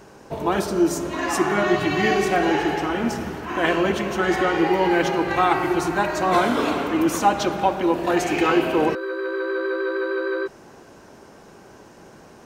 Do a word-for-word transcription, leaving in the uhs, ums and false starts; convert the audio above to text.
Most of the suburban commuters had electric trains. They had electric trains going to Royal National Park because at that time it was such a popular place to go for.